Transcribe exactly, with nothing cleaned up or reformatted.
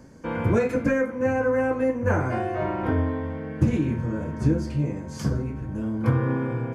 Wake up every night around midnight. People that just can't sleep no more.